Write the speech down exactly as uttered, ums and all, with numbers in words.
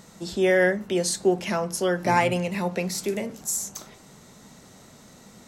here be a school counselor guiding and helping students?